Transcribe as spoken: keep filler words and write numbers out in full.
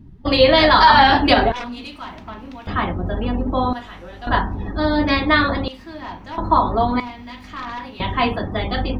ตรงนี้เลยเหรอเดี๋ยวเดี๋ยวเอางี้ดีกว่าเดี๋ยวตอนที่โพสถ่ายเดี๋ยวโพสจะเรียกพี่โป้มาถ่ายด้วยแล้วก็แบบเออแนะนำอันนี้คือแบบเจ้าของโรงแรมนะคะอะไรอย่างเงี้ยใครสนใจก็ติด